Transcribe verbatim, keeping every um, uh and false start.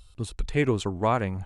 Those potatoes are rotting.